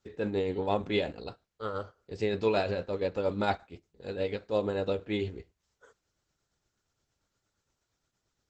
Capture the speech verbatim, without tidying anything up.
sitten niinku vaan pienellä. Uh-huh. Ja siinä tulee se, että okei, toi on mäkki, et eikö tuolla menee toi pihvi.